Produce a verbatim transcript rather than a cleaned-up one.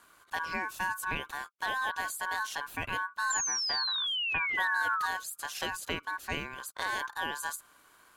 The Hurfoods route are a destination for in-body films, from premium gifts to show statement fairs and others.